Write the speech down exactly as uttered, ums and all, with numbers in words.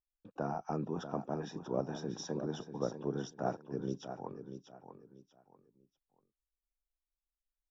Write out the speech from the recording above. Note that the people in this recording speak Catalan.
amb dues campanes situades en sengles obertures d'arc de mig punt.